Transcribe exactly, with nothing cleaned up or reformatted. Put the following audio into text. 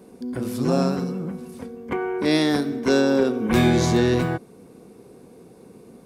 of love and the music.